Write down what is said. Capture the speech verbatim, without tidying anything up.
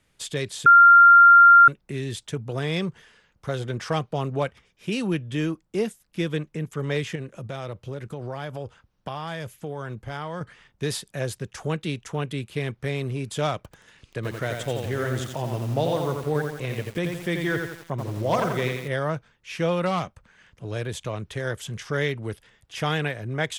States is to blame. President Trump on what he would do if given information about a political rival by a foreign power. This as the twenty twenty campaign heats up. Democrats hold hearings on the Mueller report, and a big figure from the Watergate era showed up. The latest on tariffs and trade with China and Mexico.